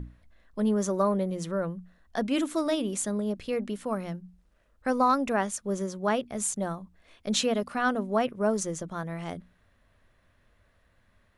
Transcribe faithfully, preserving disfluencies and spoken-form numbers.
When he was alone in his room, a beautiful lady suddenly appeared before him. Her long dress was as white as snow, and she had a crown of white roses upon her head.